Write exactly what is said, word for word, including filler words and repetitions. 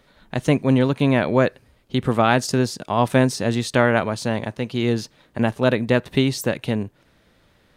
I think when you're looking at what he provides to this offense, as you started out by saying, I think he is an athletic depth piece that can